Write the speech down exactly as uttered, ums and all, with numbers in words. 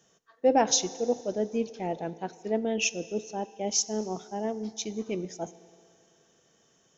ببخشید تو رو خدا دیر کردم، تقصیر من شد، دو ساعت گشتم آخرم اون چیزی که میخواستم.